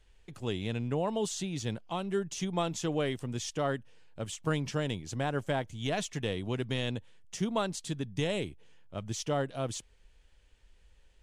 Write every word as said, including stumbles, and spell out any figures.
In a normal season, under two months away from the start of spring training. As a matter of fact, yesterday would have been two months to the day of the start of spring